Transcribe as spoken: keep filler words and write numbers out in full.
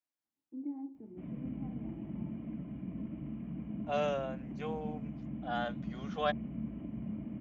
应该怎么说太远了？呃，你就呃，比如说